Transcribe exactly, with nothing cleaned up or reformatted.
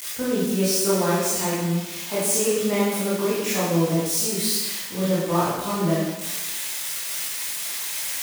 Prometheus, the wise Titan, had saved men from a great trouble that Zeus would have brought upon them.